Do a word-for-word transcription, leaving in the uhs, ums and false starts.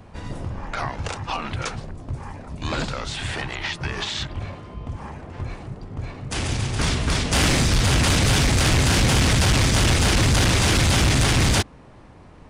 Come, Hunter. Let us finish this.